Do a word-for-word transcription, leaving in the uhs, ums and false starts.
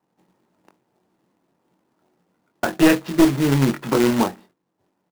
Опять тебе дневник, твою мать!